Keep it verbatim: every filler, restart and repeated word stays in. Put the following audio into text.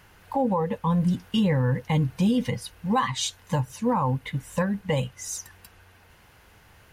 scored on the error and Davis rushed the throw to third base.